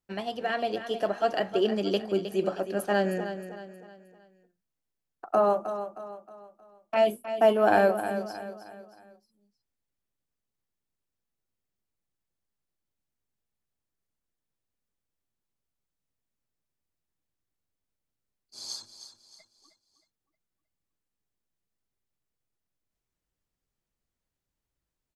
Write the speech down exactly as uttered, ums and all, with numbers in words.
لما هاجي بقى اعمل الكيكه بحط قد ايه من الليكويد دي؟ بحط مثلا. اه. حلو حلو قوي.